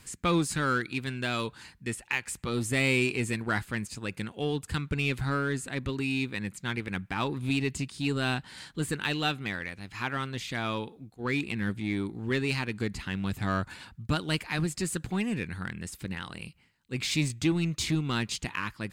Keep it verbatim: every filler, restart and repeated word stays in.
expose her, even though this expose is in reference to like an old company of hers, I believe, and it's not even about Vida Tequila. Listen, I love Meredith. I've had her on the show. Great interview. Really had a good time with her. But like, I was disappointed in her in this finale. Like, she's doing too much to act like